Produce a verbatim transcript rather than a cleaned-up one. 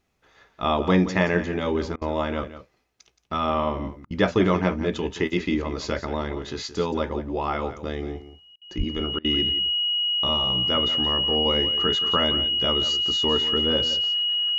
uh, when Tanner Jeannot is in the lineup. Um, you definitely don't have Mitchell Chafee on the second line, which is still like a wild thing to even read. Um, that was from our boy Chris Kren. That was the source for this.